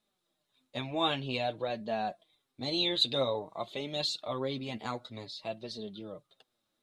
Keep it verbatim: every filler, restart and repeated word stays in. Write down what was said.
In one he had read that, many years ago, a famous Arabian alchemist had visited Europe.